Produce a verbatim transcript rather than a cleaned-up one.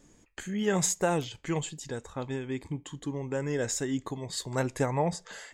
puis un stage, puis ensuite il a travaillé avec nous tout au long de l'année, là ça y est, il commence son alternance,